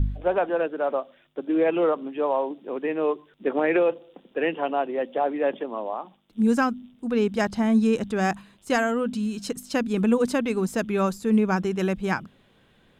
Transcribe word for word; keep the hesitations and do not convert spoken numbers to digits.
ဘက်ကပြောလဲဆိုတော့ဘယ်သူရဲ့လို့တော့မပြောပါဘူးဟိုတင်းတို့ဒီကွန်ရီတို့သတင်းဌာနတွေကကြားပြီးသားဖြစ်မှာပါမျိုးစောင့်ဥပဒေပြဋ္ဌာန်းရေးအတွက်ဆရာတော်တို့ဒီအချက်ပြင်ဘလို့အချက်တွေကိုဆက်ပြီးတော့ဆွေးနွေးပါသေးတယ်လေဖေ